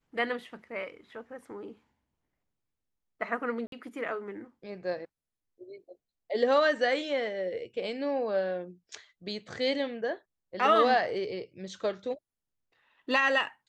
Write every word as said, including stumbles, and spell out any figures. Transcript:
ده انا مش فاكراه مش فاكره اسمه ايه. ده احنا كنا بنجيب كتير قوي منه. ايه ده إيه ده؟ اللي هو زي كأنه آه، بيتخرم ده اللي هو اه إيه- إيه، مش كرتون. لا لا